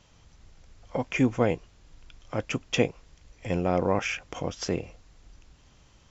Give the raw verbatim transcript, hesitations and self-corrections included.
Ocuvite Accucheck and La Roche Porsay